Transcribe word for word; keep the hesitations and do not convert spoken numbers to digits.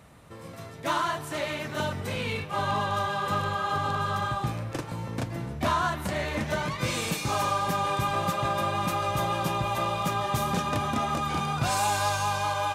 God save the people. God save the people.